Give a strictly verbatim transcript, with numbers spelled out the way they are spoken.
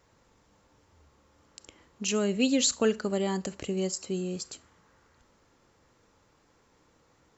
джой видишь сколько вариантов приветствий есть